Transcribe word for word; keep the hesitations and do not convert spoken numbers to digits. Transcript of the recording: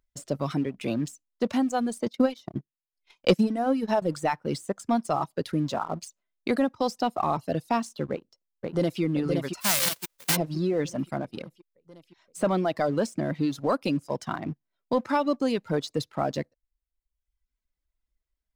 list of one hundred dreams depends on the situation. If you know you have exactly six months off between jobs, you're going to pull stuff off at a faster rate than if you're newly retired and have years in front of you. Someone like our listener who's working full-time will probably approach this project